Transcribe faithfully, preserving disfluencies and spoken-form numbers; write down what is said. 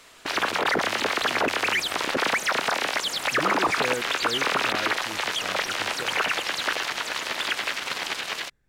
Jesus said, raise your eyes to the God with himself.